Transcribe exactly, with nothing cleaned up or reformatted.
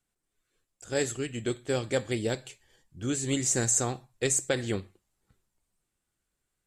treize rue du Docteur Gabriac, douze mille cinq cents Espalion